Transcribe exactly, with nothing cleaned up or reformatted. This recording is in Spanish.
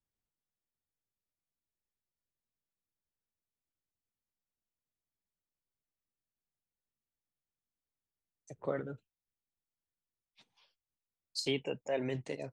De acuerdo. Sí, totalmente.